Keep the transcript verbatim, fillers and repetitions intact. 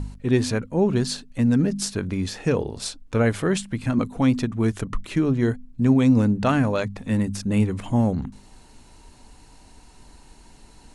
It is at Otis, in the midst of these hills, that I first become acquainted with the peculiar New England dialect in its native home.